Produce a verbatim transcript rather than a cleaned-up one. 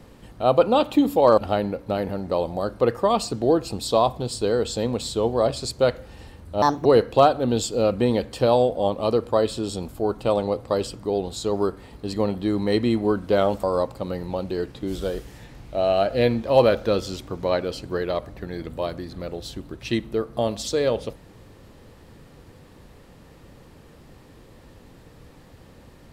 Uh, but not too far behind nine hundred dollar mark. But across the board, some softness there. Same with silver. I suspect, uh, um, boy, if platinum is uh, being a tell on other prices and foretelling what price of gold and silver is going to do, maybe we're down for our upcoming Monday or Tuesday. Uh, and all that does is provide us a great opportunity to buy these metals super cheap. They're on sale. So